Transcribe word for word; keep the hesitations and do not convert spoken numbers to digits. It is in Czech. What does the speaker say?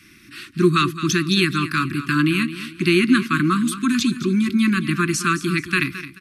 Druhá v pořadí je Velká Británie, kde jedna farma hospodaří průměrně na devadesáti hektarech.